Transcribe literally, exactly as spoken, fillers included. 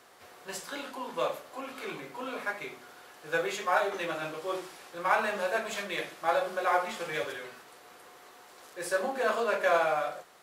نستغل كل ظرف، كل كلمه، كل الحكي. اذا بيجي معي ابني مثلا بقول المعلم هذاك مش منيح، المعلم ما لعبنيش في الرياضه اليوم. هسه ممكن اخذها ك